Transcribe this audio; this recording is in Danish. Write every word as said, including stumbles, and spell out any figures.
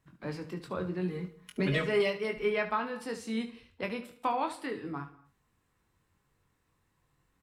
Altså, det tror jeg vitterligt ikke. Men, Men det... altså, jeg, jeg, jeg er bare nødt til at sige, jeg kan ikke forestille mig,